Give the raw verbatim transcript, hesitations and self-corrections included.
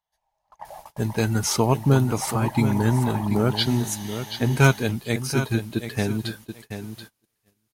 And an assortment of fighting men and merchants entered and exited the tent.